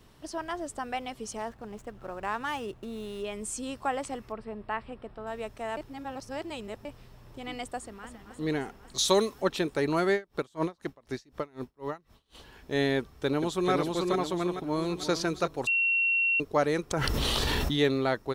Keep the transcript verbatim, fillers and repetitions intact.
personas están beneficiadas con este programa y, y en sí cuál es el porcentaje que todavía queda? Tienen esta semana. Mira, son ochenta y nueve personas que participan en el programa. Eh, tenemos una tenemos respuesta una, más o menos como un sesenta por ciento, un cuarenta por ciento. Y en la cuestión